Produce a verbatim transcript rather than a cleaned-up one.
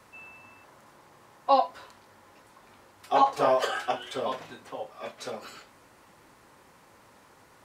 Up. Up top. Up top. Up the top. Up top.